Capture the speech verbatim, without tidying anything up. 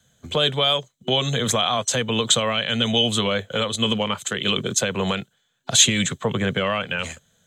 played well, won. It was like, our oh, table looks all right. And then Wolves away. And that was another one after it. You looked at the table and went, that's huge. We're probably going to be all right now. Yeah.